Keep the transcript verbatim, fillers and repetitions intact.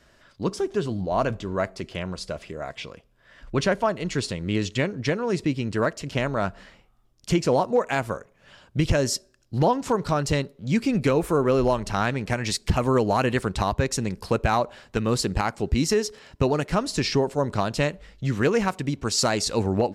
Looks like there's a lot of direct-to-camera stuff here, actually, which I find interesting because gen- generally speaking, direct-to-camera takes a lot more effort because long-form content, you can go for a really long time and kind of just cover a lot of different topics and then clip out the most impactful pieces. But when it comes to short-form content, you really have to be precise over what